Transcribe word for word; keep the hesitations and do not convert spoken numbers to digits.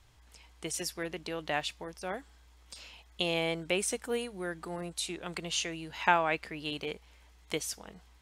This is where the deal dashboards are. And basically we're going to, I'm going to show you how I created this one.